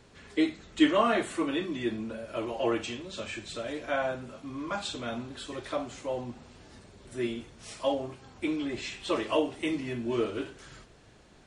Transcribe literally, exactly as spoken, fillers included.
It derived from an Indian uh, origins, I should say, and Massaman sort of comes from the old English, sorry, old Indian word